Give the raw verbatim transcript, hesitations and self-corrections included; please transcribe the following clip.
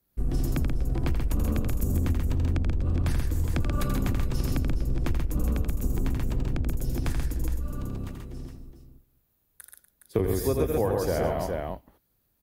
So we split the forks out.